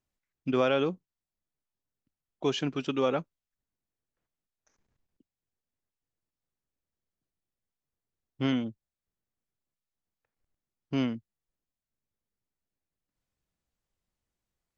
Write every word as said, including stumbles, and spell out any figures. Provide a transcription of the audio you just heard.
दोबारा दो। क्वेश्चन पूछो दोबारा। हम्म। हम्म।